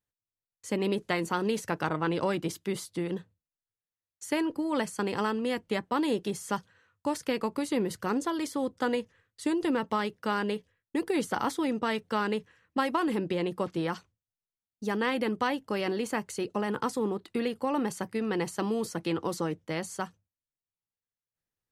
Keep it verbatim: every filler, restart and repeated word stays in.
Se nimittäin saa niskakarvani oitis pystyyn. Sen kuullessani alan miettiä paniikissa, koskeeko kysymys kansallisuuttani, syntymäpaikkaani, nykyistä asuinpaikkaani vai vanhempieni kotia. Ja näiden paikkojen lisäksi olen asunut yli kolmessa kymmenessä muussakin osoitteessa.